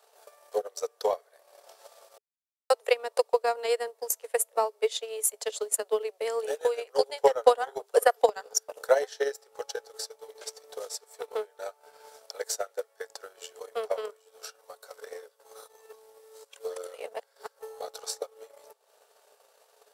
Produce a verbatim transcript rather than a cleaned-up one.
Говорам за тоа време. Од времето кога на еден пулски фестивал беше и сеќаш ли се Доли Бел и кои годините порано, за порано според. Крај шеести, почеток седумдесети, тоа се филмови mm. на Александар Петрович, Живој mm-hmm. Павлович, Душан Макавеев, Матрослав Мимин.